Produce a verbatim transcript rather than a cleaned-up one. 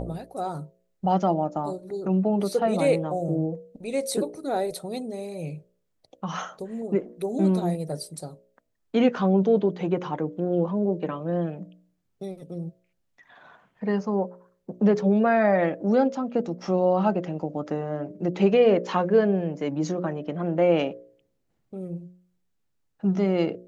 뭐 할 거야. 맞아, 맞아. 어, 뭐, 연봉도 벌써 차이 많이 미래, 어, 나고. 미래 그, 직업군을 아예 정했네. 아, 너무, 근데, 너무 음, 다행이다, 진짜. 일 강도도 되게 다르고, 한국이랑은. 응, 응, 그래서, 근데 정말 우연찮게도 구하게 된 거거든. 근데 되게 작은 이제 미술관이긴 한데, 응. 근데